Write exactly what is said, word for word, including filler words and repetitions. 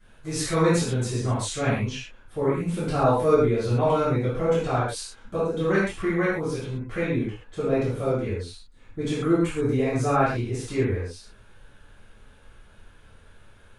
This coincidence is not strange, for infantile phobias are not only the prototypes, but the direct prerequisite and prelude to later phobias, which are grouped with the anxiety hysterias.